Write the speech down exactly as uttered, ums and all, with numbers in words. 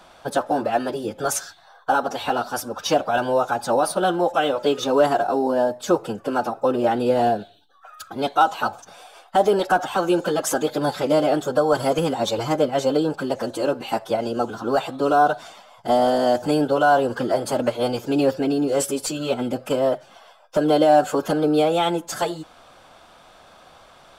وتقوم بعملية نسخ رابط الحلقة خاص بك تشاركوا على مواقع التواصل. الموقع يعطيك جواهر أو توكن كما تقولوا، يعني نقاط حظ. هذه نقاط الحظ يمكن لك صديقي من خلالها أن تدور هذه العجلة. هذه العجلة يمكن لك أن تربحك يعني مبلغ الواحد دولار، آه، اثنين دولار، يمكن أن تربح يعني ثمانية وثمانين يو اس دي تي، عندك آه، ثمانية آلاف وثمانمائة. يعني تخيل